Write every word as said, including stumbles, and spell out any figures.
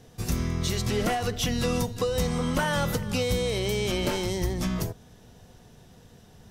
just to have a chalupa in my mouth again.